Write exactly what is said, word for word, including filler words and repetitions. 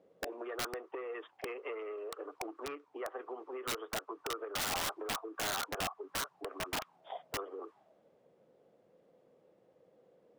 muy llanamente es que eh, cumplir y hacer cumplir los estatutos de la, de la Junta de la Junta de Hermandad. Entonces,